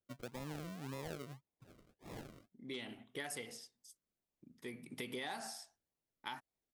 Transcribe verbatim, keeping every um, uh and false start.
Bien, ¿qué haces? ¿Te, te quedás?